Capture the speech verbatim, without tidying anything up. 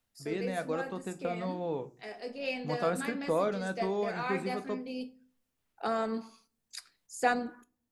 So Bem, né? this Agora eu was tô the scan. tentando Uh, again, montar um the, my escritório, message né? is that Tô, there are inclusive, eu tô. definitely um, some